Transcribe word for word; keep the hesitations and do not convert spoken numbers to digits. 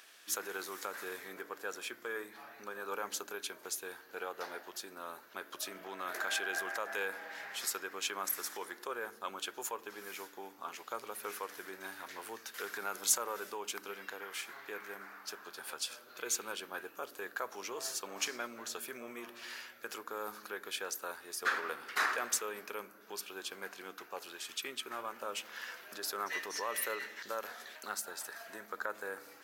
Lipsa de rezultate îi îndepărtează și pe ei. Noi ne doream să trecem peste perioada mai puțin, mai puțin bună ca și rezultate și să depășim astăzi cu o victorie. Am început foarte bine jocul, am jucat la fel foarte bine, am avut. Când adversarul are două centrări în care și pierdem, ce putem face? Trebuie să mergem mai departe, capul jos, să muncim mai mult, să fim umili, pentru că cred că și asta este o problemă. Puteam să intrăm unsprezece metri, minutul patruzeci și cinci, un avantaj, gestionam cu totul altfel, dar asta este. Din păcate,